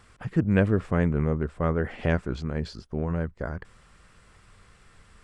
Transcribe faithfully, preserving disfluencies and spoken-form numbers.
I could never find another father half as nice as the one I've got.